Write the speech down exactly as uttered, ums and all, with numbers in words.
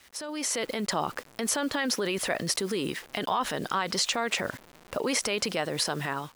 So we sit and talk, and sometimes Liddy threatens to leave, and often I discharge her. But we stay together somehow.